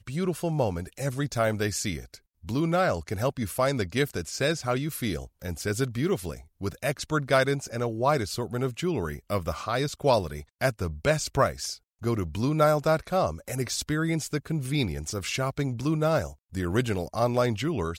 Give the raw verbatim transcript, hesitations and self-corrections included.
beautiful moment every time they see it. Blue Nile can help you find the gift that says how you feel and says it beautifully, with expert guidance and a wide assortment of jewelry of the highest quality at the best price. Go to Blue Nile dot com and experience the convenience of shopping Blue Nile, the original online jeweler